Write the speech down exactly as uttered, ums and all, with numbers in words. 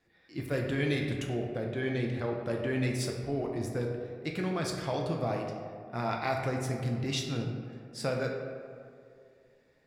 if they do need to talk, they do need help, they do need support, is that it can almost cultivate uh, athletes and condition them so that